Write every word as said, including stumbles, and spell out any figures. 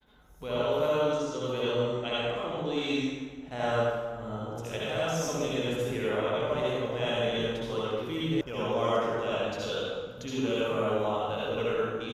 Well, if I was available, I'd probably have, uh, let's see, I'd have something in the theater. I'd probably have a plan to get to like feed, you know, larger than to do whatever I want at whatever